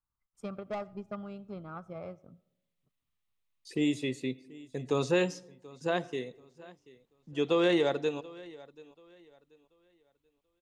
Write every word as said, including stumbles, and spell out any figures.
Siempre te has visto muy inclinado hacia eso. Sí, sí, sí. Entonces, ¿sabes qué? Yo te voy a llevar de nuevo